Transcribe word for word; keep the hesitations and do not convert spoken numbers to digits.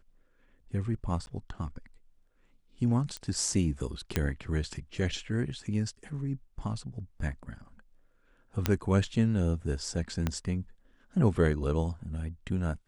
every possible topic. He wants to see those characteristic gestures against every possible background. Of the question of the sex instinct, I know very little, and I do not